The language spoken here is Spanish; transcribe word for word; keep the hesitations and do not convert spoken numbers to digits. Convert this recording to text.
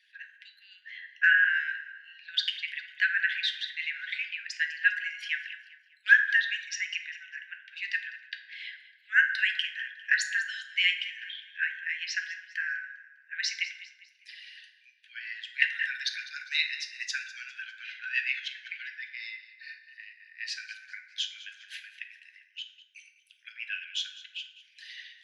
los que le preguntaban a Jesús en el Evangelio, Estanislao, que le decían, pero ¿cuántas veces hay que perdonar? Bueno, pues yo te pregunto, ¿cuánto hay que dar? ¿Hasta dónde hay que dar? Hay, hay esa pregunta, a ver si te entiendes. Pues voy a tratar de escaparme echando mano de la palabra de Dios, que me parece que eh, es el mejor recurso, la mejor fuente que tenemos, la vida de los santos.